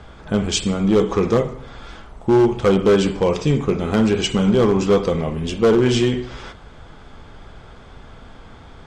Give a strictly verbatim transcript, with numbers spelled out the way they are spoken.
هم هشمندیا کردان کو تایباجی پارتیم کردن هم هشمندیا روجلات نابین جبر ویجی